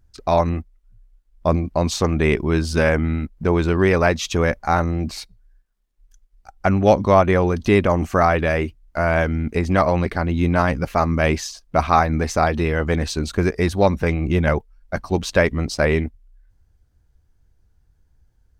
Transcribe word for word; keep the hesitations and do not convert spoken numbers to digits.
on on on Sunday. It was um, there was a real edge to it, and and what Guardiola did on Friday um, is not only kind of unite the fan base behind this idea of innocence, because it is one thing, you know, a club statement saying